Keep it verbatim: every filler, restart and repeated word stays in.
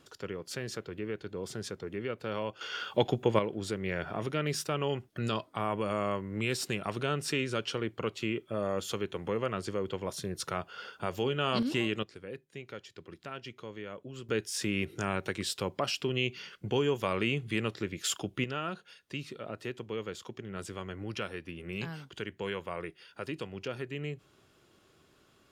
ktorý od sedemdesiateho deviateho do osemdesiateho deviateho okupoval územie Afganistanu. No a miestni Afgánci začali proti Sovietom bojovať, nazývajú to vlastenecká vojna. Mm-hmm. Tie jednotlivé etnika, či to boli Tádžikovia, Uzbeci, takisto Paštúni, bojovali v jednotlivých skupinách. Tých, a tieto bojové skupiny nazývame mudžahedíny, ktorí bojovali. A títo mudžahedíny